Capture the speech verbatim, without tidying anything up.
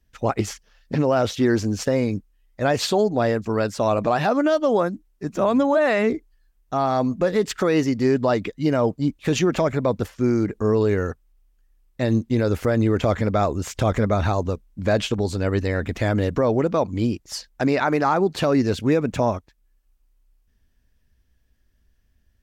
twice in the last year is insane. And I sold my infrared sauna, but I have another one. It's on the way. Um, but it's crazy, dude. Like, you know, because you were talking about the food earlier, and, you know, the friend you were talking about was talking about how the vegetables and everything are contaminated. Bro, what about meats? I mean, I mean, I will tell you this. We haven't talked.